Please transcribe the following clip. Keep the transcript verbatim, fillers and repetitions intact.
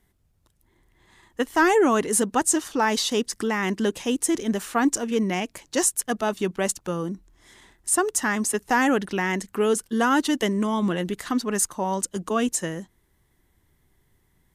The thyroid is a butterfly-shaped gland located in the front of your neck, just above your breastbone. Sometimes the thyroid gland grows larger than normal and becomes what is called a goiter.